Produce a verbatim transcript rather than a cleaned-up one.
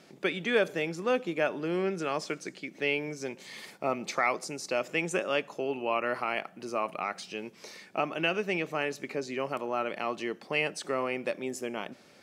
But you do have things, look, you got loons and all sorts of cute things, and um, trouts and stuff, things that like cold water, high dissolved oxygen. Um, another thing you'll find is because you don't have a lot of algae or plants growing, that means they're not